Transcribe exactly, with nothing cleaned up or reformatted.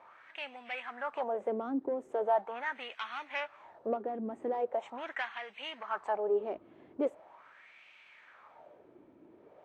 कि मुंबई हमलों के मुल्जिमान को सजा देना भी अहम है, मगर मसला कश्मीर का हल भी बहुत जरूरी है, जिस